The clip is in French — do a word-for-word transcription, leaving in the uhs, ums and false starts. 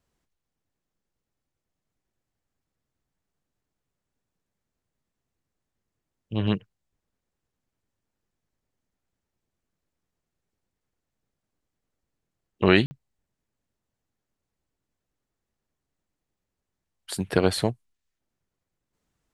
Mhm. Oui, c'est intéressant.